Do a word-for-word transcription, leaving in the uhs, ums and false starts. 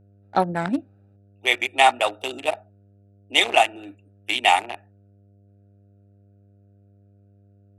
Ông nói, về Việt Nam đầu tư đó, nếu là người tị nạn đó,